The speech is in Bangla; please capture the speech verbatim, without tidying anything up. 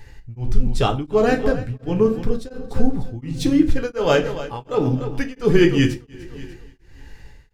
নতুন চালু করা একটা বিপণন প্রচার খুব হইচই ফেলে দেওয়ায় আমরা উত্তেজিত হয়ে গিয়েছি।